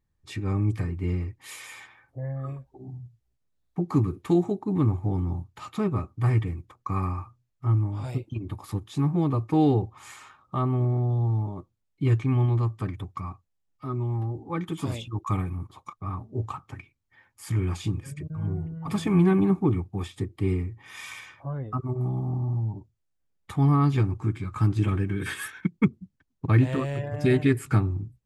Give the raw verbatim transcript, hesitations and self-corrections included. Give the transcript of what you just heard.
違うみたいで、えー、北部、東北部の方の、例えば大連とか、あの、北はい。京とかそっちの方だと、あのー焼き物だったりとか、あのー割とちょっとはい。白辛いものとかが多かったりするらしいんでうーすけれども、私はん。南の方旅行してて、はい。あのー東南アジアの空気が感じられる割と清え潔感